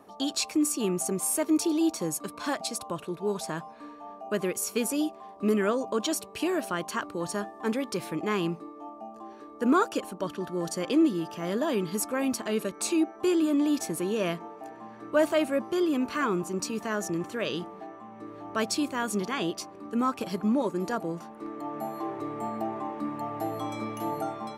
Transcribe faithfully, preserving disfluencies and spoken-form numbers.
Each consumes some seventy litres of purchased bottled water, whether it's fizzy, mineral or just purified tap water under a different name. The market for bottled water in the U K alone has grown to over two billion litres a year, worth over a billion pounds in two thousand three. By two thousand eight, the market had more than doubled.